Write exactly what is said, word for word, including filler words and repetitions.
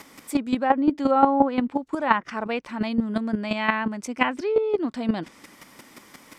फांसे बिबारनि दोआव एम्फौफोरा खारबाय थानाय नुनो मोननाया मोनसे गाज्रि नुथायमोन।